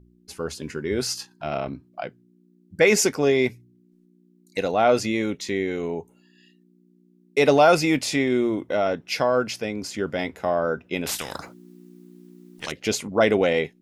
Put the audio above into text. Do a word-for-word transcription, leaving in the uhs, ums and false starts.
first introduced. Um, I basically it allows you to it allows you to uh, charge things to your bank card in a store, like just right away